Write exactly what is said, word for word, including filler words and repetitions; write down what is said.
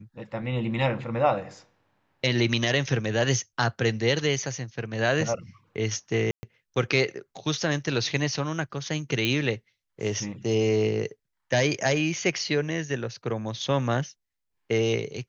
Eh, también eliminar enfermedades. Eliminar enfermedades, aprender de esas enfermedades, Claro. este, porque justamente los genes son una cosa increíble. Sí. Este, hay, hay secciones de los cromosomas eh,